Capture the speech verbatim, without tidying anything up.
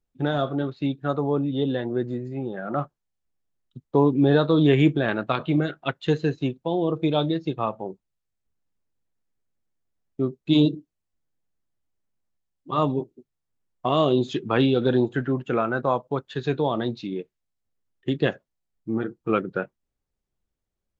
है ना, आपने सीखना तो वो ये लैंग्वेजेस ही है ना। तो मेरा तो यही प्लान है ताकि मैं अच्छे से सीख पाऊँ और फिर आगे सिखा पाऊँ। क्योंकि हाँ वो हाँ इंस्टि- भाई अगर इंस्टीट्यूट चलाना है तो आपको अच्छे से तो आना ही चाहिए। ठीक है, मेरे को लगता है।